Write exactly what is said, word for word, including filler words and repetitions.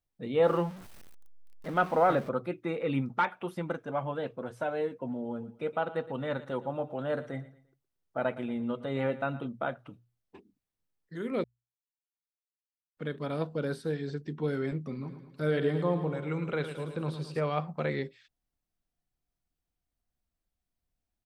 de hierro. Es más probable, pero es que te, el impacto siempre te va a joder, pero es saber como en qué parte ponerte o cómo ponerte para que no te lleve tanto impacto. Yo creo que preparados para ese, ese tipo de eventos, ¿no? O sea, deberían como ponerle un resorte, no sé si abajo, para que